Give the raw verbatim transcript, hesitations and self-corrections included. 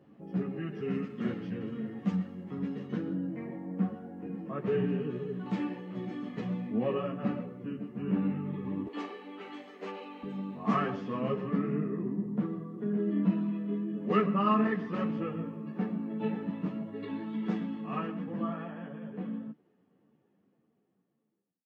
I did what I had to do. I saw through without exception. I'm glad.